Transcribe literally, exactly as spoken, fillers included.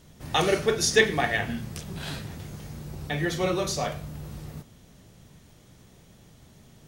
I'm going to put the stick in my hand. And here's what it looks like.